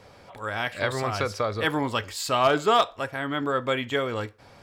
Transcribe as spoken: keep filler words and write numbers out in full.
or actual Everyone size. said size up. Everyone was like, size up. Like, I remember our buddy Joey, like,